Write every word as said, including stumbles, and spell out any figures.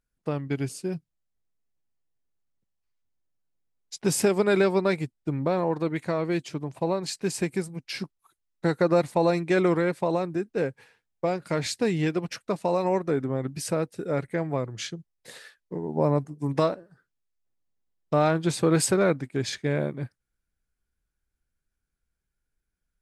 birisi. İşte Seven eleven'a gittim ben. Orada bir kahve içiyordum falan. İşte sekiz buçuğa kadar falan gel oraya falan dedi de ben kaçta? Yedi buçukta falan oradaydım. Yani bir saat erken varmışım. Bana da, da- daha önce söyleselerdi keşke yani.